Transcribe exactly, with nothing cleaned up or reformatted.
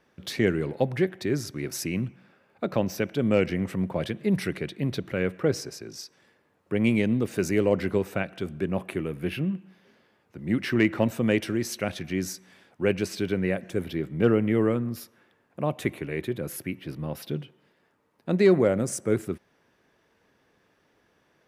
Material object is, we have seen, a concept emerging from quite an intricate interplay of processes, bringing in the physiological fact of binocular vision, the mutually confirmatory strategies registered in the activity of mirror neurons and articulated as speech is mastered, and the awareness both of